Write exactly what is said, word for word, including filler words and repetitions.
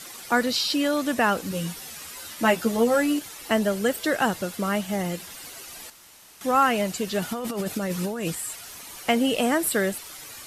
art a shield about me, my glory and the lifter up of my head. Cry unto Jehovah with my voice, and he answereth